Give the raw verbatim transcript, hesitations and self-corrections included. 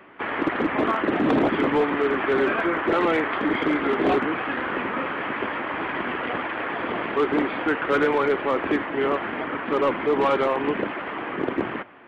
Limonları seyrettim. Hemen hiçbir şey görmedim. Bakın işte kale male fark etmiyor. Bu tarafta bayrağımız.